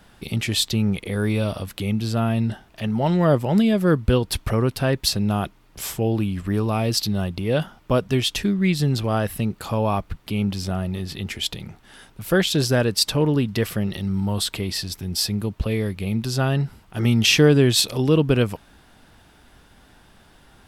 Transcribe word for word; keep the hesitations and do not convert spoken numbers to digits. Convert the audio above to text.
interesting area of game design, and one where I've only ever built prototypes and not fully realized an idea. But there's two reasons why I think co-op game design is interesting. The first is that it's totally different in most cases than single-player game design. I mean, sure, there's a little bit of